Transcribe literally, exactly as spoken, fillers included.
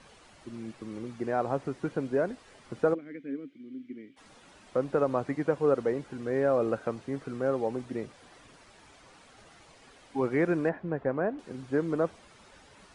تمنمية جنيه على حسب السيشنز يعني، بس اغلى حاجه تقريبا تمنمية جنيه. فانت لما هتيجي تاخد اربعين في المية ولا خمسين في المية اربعمية جنيه. وغير ان احنا كمان الجيم نفسه